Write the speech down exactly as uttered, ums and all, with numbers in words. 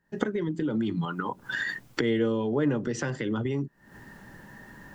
prácticamente lo mismo, ¿no? Pero bueno, pues Ángel, más bien